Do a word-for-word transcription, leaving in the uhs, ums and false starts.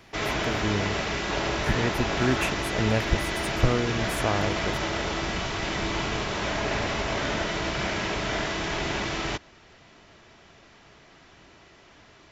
The wheel created brooches and necklaces to coincide with